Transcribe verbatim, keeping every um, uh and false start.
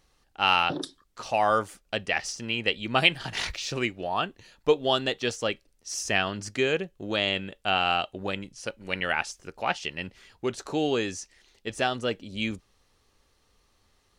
uh, carve a destiny that you might not actually want, but one that just like sounds good when uh when when you're asked the question. And what's cool is it sounds like you've